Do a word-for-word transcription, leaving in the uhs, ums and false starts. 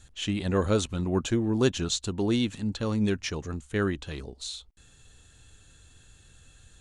She and her husband were too religious to believe in telling their children fairy tales.